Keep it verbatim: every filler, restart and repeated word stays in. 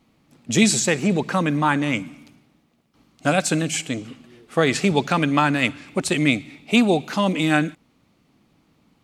Jesus said, he will come in my name. Now that's an interesting phrase. He will come in my name. What's it mean? He will come in